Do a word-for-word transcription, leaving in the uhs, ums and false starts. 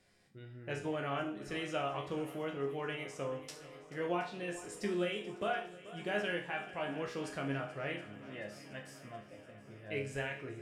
mm-hmm. that's going on. Today's uh, October fourth, we're recording it, so if you're watching this, it's too late, but you guys are have probably more shows coming up, right? Yes, next month I think we have. Exactly.